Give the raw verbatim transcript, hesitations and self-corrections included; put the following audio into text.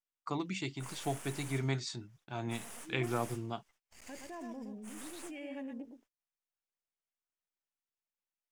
kalı bir şekilde sohbete girmelisin. Yani Ya evladınla. hatta bu, bu şey hani bu